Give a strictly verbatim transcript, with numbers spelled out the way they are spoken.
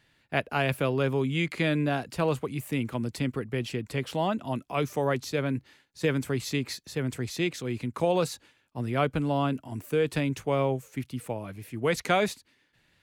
at A F L level. You can uh, tell us what you think on the Temperate Bedshed text line on oh four eight seven, seven three six, seven three six, or you can call us on the open line on thirteen twelve fifty-five. If you're West Coast,